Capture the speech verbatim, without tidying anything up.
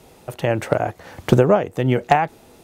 left-hand track to the right. Then you're act